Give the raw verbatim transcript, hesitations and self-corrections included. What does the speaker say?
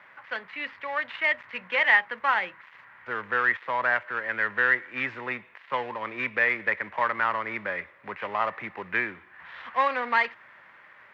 on two storage sheds to get at the bikes. They're very sought after, and they're very easily sold on eBay. They can part them out on eBay, which a lot of people do. Owner Mike